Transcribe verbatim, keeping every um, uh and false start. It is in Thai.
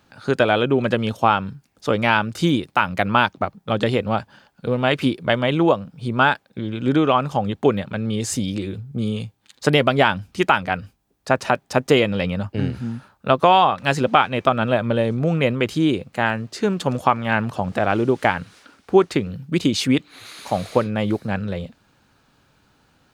คือแต่ละฤดูมันจะมีความสวยงามที่ต่างกันมากแบบเราจะเห็นว่าใบไม้ผลิใบไม้ร่วงหิมะหรือฤดูร้อนของญี่ปุ่นเนี่ยมันมีสีหรือมีเสน่ห์บางอย่างที่ต่างกันชัดชัดชัดเจนอะไรเงี้ยเนาะแล้วก็งานศิลปะในตอนนั้นแหละมันเลยมุ่งเน้นไปที่การชื่นชมความงามของแต่ละฤดูกาลพูดถึงวิถีชีวิตของคนในยุคนั้นอะไรเงี้ย